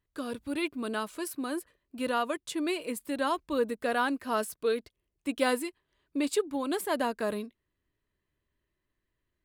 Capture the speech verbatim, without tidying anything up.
Corporate منافس منٛز گراوٹ چھ مےٚ اضطراب پٲدٕ کران خاص پٲٹھۍ تکیاز مےٚ چھ بونس ادا کرٕنۍ۔